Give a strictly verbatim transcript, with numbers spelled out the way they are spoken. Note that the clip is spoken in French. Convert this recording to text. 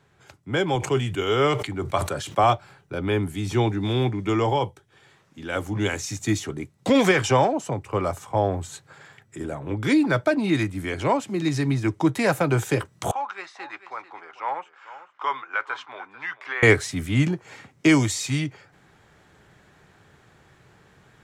Même entre leaders qui ne partagent pas la même vision du monde ou de l'Europe. Il a voulu insister sur les convergences entre la France et la Hongrie. Il n'a pas nié les divergences, mais il les a mises de côté afin de faire progresser les points de convergence, comme l'attachement au nucléaire civil et aussi